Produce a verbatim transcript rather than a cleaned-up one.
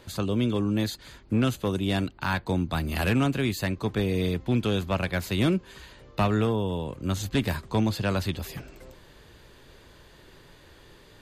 Hasta el domingo o lunes nos podrían acompañar. En una entrevista en cope punto es barra Castellón, Pablo nos explica cómo será la situación.